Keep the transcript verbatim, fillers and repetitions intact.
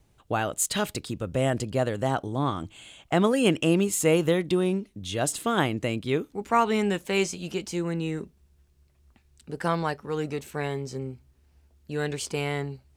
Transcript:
While it's tough to keep a band together that long, Emily and Amy say they're doing just fine, thank you. We're probably in the phase that you get to when you become like really good friends and you understand